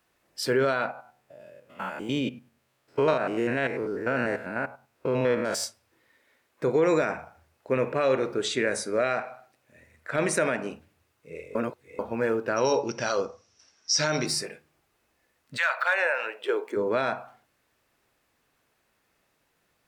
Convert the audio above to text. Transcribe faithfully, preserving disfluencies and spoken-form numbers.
それは、まあ、いいとは言えないことではないかなと思います。ところが、このパウロとシラスは、神様にこの褒め歌を歌う、賛美する。じゃあ彼らの状況は、